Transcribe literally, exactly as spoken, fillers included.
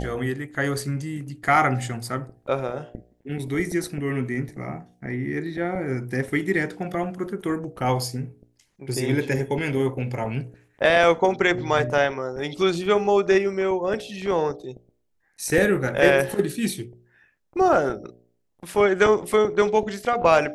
chão e ele caiu assim de, de cara no chão, sabe? Aham. Uns dois dias com dor no dente lá. Aí ele já até foi direto comprar um protetor bucal, assim. Inclusive, ele até Entendi. recomendou eu comprar um. É, eu comprei pro Muay Thai, mano. Inclusive, eu moldei o meu antes de ontem. Sério, cara? É, foi É. difícil? Mano, foi, deu, foi, deu um pouco de trabalho.